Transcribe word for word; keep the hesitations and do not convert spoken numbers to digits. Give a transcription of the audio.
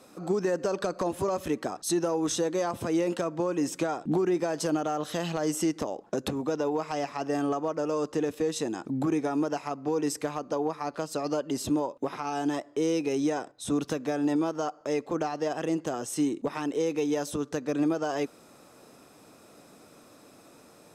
guud ee dalka Koonfur Afrika sida uu sheegay afhayeenka booliska guriga General Khehlai Sito tuugada waxay xadeen laba dhalo oo telefishin guriga madaxa booliska hadda waxa ka socda dhismo waxaana eegaya suurtagalnimada ay ku dhacday arintaasi waxaan eegaya suurtagalnimada ay